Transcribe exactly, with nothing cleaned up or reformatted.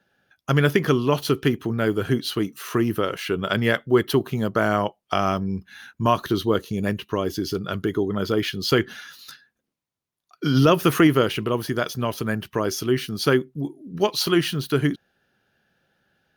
I mean, I think a lot of people know the Hootsuite free version, and yet we're talking about um, marketers working in enterprises and, and big organizations. So love the free version, but obviously that's not an enterprise solution. So w- what solutions do Hootsuite